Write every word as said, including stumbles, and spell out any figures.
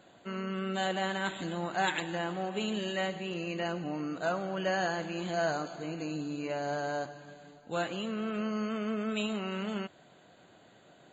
ثُمَّ لَنَحْنُ أَعْلَمُ بِالَّذِينَ هُمْ أَوْلَىٰ بِهَا صِلِيًّا وَإِن مِّنكُمْ